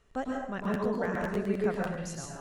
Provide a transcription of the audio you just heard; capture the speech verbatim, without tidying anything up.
But my uncle rapidly recovered himself.